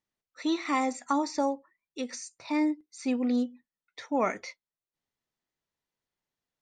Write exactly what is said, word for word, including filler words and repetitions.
He has also extensively toured.